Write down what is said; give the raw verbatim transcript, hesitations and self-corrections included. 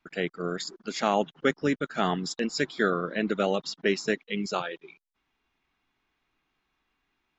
partakers, the child quickly becomes insecure and develops basic anxiety.